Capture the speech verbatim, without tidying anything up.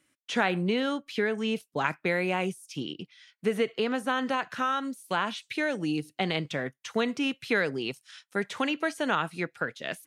Try new Pure Leaf Blackberry Iced Tea. Visit amazon.com slash Pure Leaf and enter twenty Pure Leaf for twenty percent off your purchase